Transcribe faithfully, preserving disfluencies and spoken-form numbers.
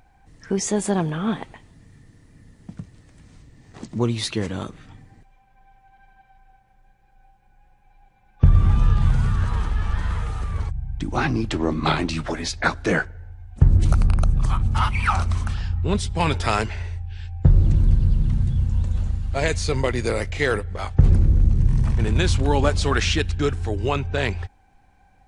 Who says that I'm not? What are you scared of? Do I need to remind you what is out there? Once upon a time, I had somebody that I cared about. And in this world, that sort of shit's good for one thing.